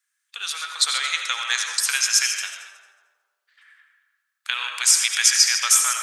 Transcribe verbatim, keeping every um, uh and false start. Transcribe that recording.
Pero es una consola viejita, una Xbox trescientos sesenta. Pero pues mi P C sí es bastante